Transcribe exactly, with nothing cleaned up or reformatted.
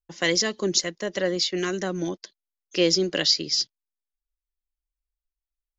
refereix al concepte tradicional de mot, que és imprecís.